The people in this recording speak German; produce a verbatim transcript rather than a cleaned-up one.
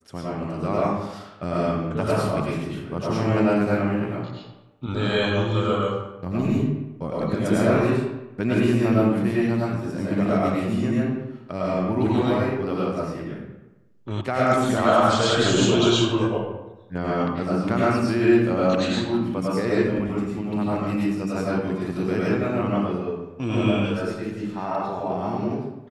zwei Monate da. Ähm, das war richtig. War schon mal in Lateinamerika? Nee, noch nie leider. Noch nie? Boah, ganz ehrlich, wenn ich Ihnen dann empfehlen kann, ist es entweder Argentinien, äh, Uruguay oder Brasilien. Ganz, ganz, ganz ja, also ganz wild, äh, gut, was Geld und Politik momentan angeht, ist das halt wirklich dritte Weltländer, also das ist richtig hart, Armut.